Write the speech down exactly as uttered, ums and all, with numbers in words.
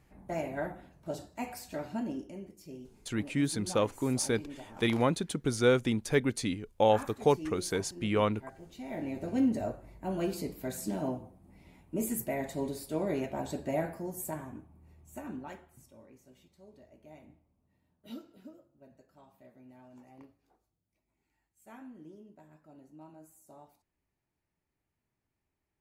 Bear put extra honey in the tea. To recuse himself, Koen said that he wanted to preserve the integrity of the court process beyond a purple chair near the window and waited for Snow. Missus Bear told a story about a bear called Sam. Sam liked the story, so she told it again. Went the cough every now and then. Sam leaned back on his mama's soft